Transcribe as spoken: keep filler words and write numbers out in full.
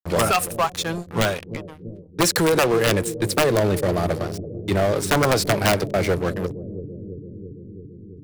Right. Self-reflection. Right. This career that we're in, it's it's very lonely for a lot of us. You know, some of us don't have the pleasure of working with